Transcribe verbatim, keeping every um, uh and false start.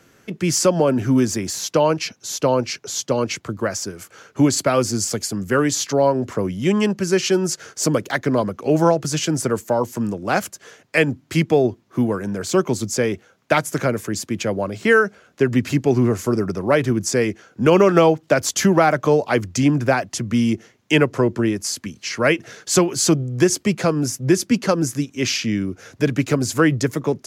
be someone who is a staunch, staunch, staunch progressive who espouses like some very strong pro-union positions, some like economic overhaul positions that are far from the left. And people who are in their circles would say, that's the kind of free speech I want to hear. There'd be people who are further to the right who would say, no, no, no, that's too radical. I've deemed that to be inappropriate speech, right? So so this becomes this becomes the issue that it becomes very difficult